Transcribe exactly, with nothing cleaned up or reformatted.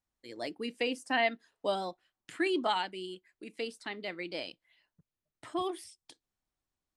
Like, we FaceTime, well, pre-Bobby, we FaceTimed every day. Post